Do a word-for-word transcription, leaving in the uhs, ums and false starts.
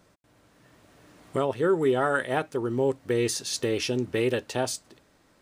Well, here we are at the remote base station beta test